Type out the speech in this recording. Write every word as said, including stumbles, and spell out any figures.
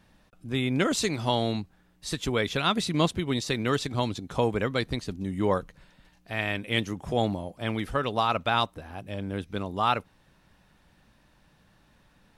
The nursing home situation, obviously most people, when you say nursing homes and COVID, everybody thinks of New York and Andrew Cuomo, and we've heard a lot about that, and there's been a lot of